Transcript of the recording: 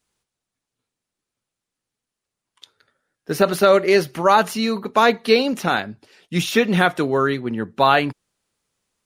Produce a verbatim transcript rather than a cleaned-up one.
This episode is brought to you by Game Time. You shouldn't have to worry when you're buying